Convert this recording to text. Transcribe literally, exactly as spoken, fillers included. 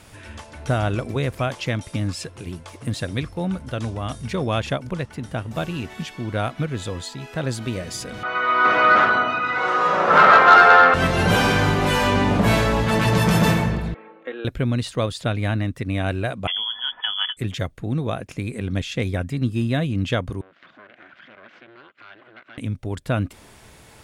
tal-UEFA Champions League. Insemmilkom dan huwa ġewwa bulettin ta' aħbarijiet miġbura mir-riżorsi tal-S B S. Il-Prim Ministru Awstraljan Anthony Albanese il-Ġappun waqt li l-mexxejja dinjija jinġabru importanti